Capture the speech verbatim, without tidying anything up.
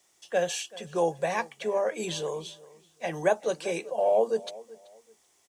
us to go back to our easels and replicate all the